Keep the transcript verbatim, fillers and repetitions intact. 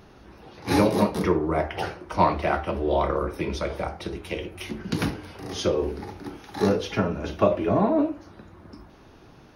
You don't want direct contact of water or things like that to the cake. So let's turn this puppy on.